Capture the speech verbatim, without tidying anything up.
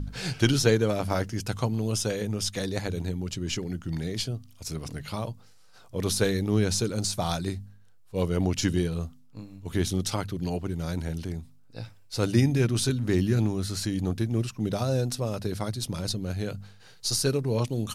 Det du sagde, det var faktisk, der kom nogen og sagde, nu skal jeg have den her motivation i gymnasiet, altså det var sådan et krav, og du sagde, nu er jeg selv ansvarlig for at være motiveret. Mm. Okay, så nu trak du den over på din egen halvdel. Ja. Så alene det, at du selv vælger nu, og så siger, nu, det, nu er det sgu mit eget ansvar, det er faktisk mig, som er her, så sætter du også nogle